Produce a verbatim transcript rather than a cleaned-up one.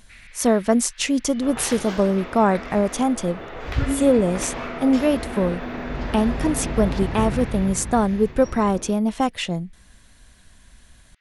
Servants treated with suitable regard are attentive, zealous, and grateful, and consequently everything is done with propriety and affection.